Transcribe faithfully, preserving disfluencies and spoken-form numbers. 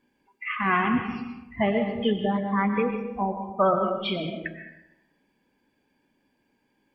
Hands held to the handles of a jug.